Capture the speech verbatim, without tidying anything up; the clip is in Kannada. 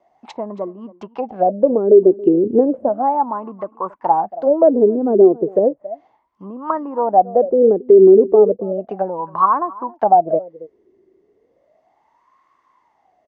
ಕ್ಷಣದಲ್ಲಿ ಟಿಕೆಟ್ ರದ್ದು ಮಾಡುವುದಕ್ಕೆ ನಂಗೆ ಸಹಾಯ ಮಾಡಿದ್ದಕ್ಕೋಸ್ಕರ ತುಂಬ ಧನ್ಯವಾದ ಆಫೀಸರ್. ನಿಮ್ಮಲ್ಲಿರೋ ರದ್ದತಿ ಮತ್ತು ಮರುಪಾವತಿ ನೀತಿಗಳು ಬಹಳ ಸೂಕ್ತವಾಗಿವೆ.